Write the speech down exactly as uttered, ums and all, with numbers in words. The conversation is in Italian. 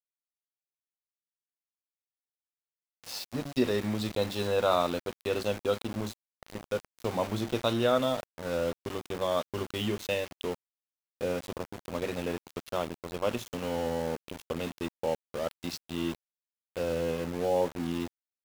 Io direi musica in generale, perché ad esempio anche il mus- insomma, musica italiana, eh, quello che va, quello che io sento, eh, soprattutto magari nelle reti sociali, cose varie, sono principalmente hip hop, artisti eh, nuovi,